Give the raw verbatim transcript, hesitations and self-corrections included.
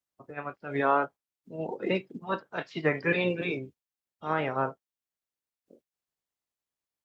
अबे मतलब यार, वो एक बहुत अच्छी जगह ग्रीनरी। हाँ यार।